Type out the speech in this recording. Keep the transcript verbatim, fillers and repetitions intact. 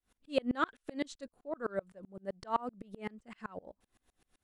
He had not finished a quarter of them when the dog began to howl.